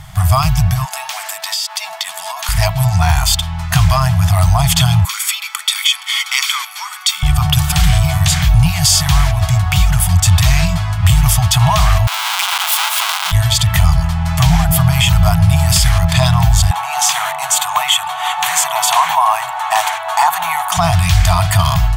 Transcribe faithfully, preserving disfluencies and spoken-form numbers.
Provide the building with a distinctive look that will last. Combined with our lifetime graffiti protection and our warranty of up to thirty years, Niacera will be beautiful today, beautiful tomorrow, years to come. For more information about Niacera panels and Niacera installation, visit us online at avenir cladding dot com.